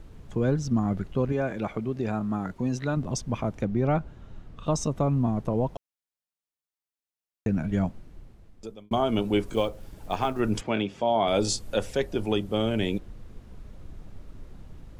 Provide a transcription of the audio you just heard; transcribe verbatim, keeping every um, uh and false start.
ويلز مع فيكتوريا إلى حدودها مع كوينزلاند أصبحت كبيرة، خاصة مع توقع اليوم. At the moment we've got one hundred twenty fires effectively burning